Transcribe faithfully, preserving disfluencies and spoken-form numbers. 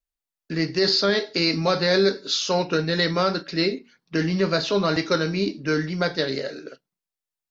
Les dessins et modèles sont un élément clé de l'innovation dans l'économie de l'immatériel.